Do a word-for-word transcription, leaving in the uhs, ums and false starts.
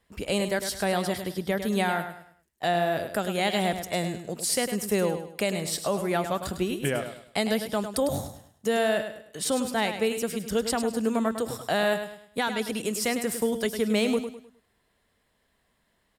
op je eenendertigste kan je al zeggen dat je dertien jaar uh, carrière hebt en ontzettend veel kennis over jouw vakgebied. Ja. En dat je dan toch de, soms, nou ja, ik weet niet of je het druk zou moeten noemen, maar toch uh, ja, een beetje die incentive voelt dat je mee moet